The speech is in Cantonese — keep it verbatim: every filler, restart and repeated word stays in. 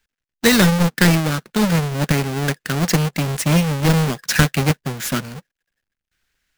呢兩個計劃都係我哋努力糾正電子語音落差嘅一部分。